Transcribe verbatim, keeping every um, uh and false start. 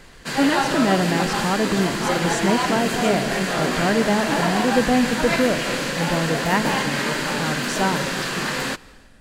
The master MetaMask caught a glimpse of a snake-like head that darted out from under the bank of the brook and darted back again, out of sight.